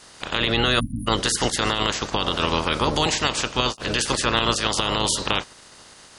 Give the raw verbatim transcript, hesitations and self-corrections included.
eliminują dysfunkcjonalność układu drogowego, bądź na przykład dysfunkcjonalność związaną z brakiem